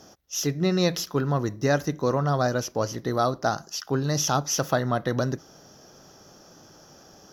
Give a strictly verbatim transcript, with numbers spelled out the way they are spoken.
સિડનીની એક સ્કૂલમાં વિદ્યાર્થી કોરોના વાયરસ પોઝિટિવ આવતા સ્કૂલને સાફ સફાઈ માટે બંધ